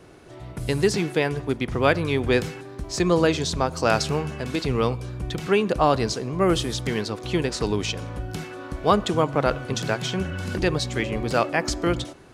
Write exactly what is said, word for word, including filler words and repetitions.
In this event, we'll be providing you with simulation smart classroom and meeting room to bring the audience an immersive experience of QNX solution. One-to-one product introduction and demonstration with our expert